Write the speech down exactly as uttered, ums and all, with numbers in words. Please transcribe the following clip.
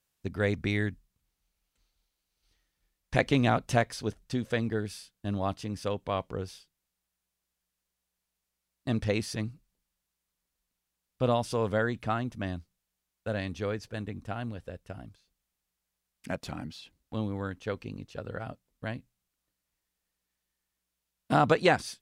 the gray beard, pecking out texts with two fingers and watching soap operas, and pacing, but also a very kind man that I enjoyed spending time with at times. At times. When we weren't choking each other out, right? Uh, but yes,